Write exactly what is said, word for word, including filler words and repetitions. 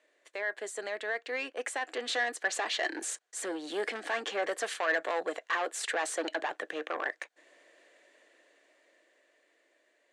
therapists in their directory accept insurance for sessions, so you can find care that's affordable without stressing about the paperwork.